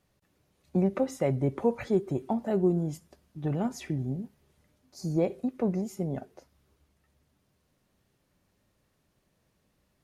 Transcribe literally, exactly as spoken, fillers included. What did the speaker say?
Il possède des propriétés antagonistes de l'insuline, qui est hypoglycémiante.